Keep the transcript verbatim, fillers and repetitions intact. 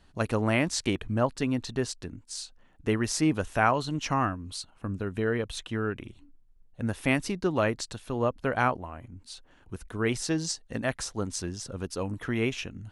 Like a landscape melting into distance, they receive a thousand charms from their very obscurity, and the fancy delights to fill up their outlines with graces and excellences of its own creation.